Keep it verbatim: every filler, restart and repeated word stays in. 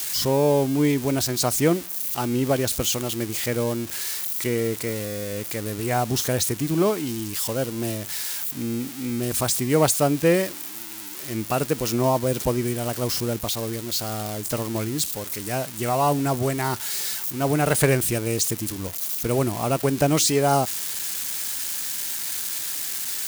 Causó muy buena sensación. A mí varias personas me dijeron que, que, que debía buscar este título y, joder, me, me fastidió bastante, en parte, pues no haber podido ir a la clausura el pasado viernes al Terror Molins, porque ya llevaba una buena, una buena referencia de este título. Pero bueno, ahora cuéntanos si era...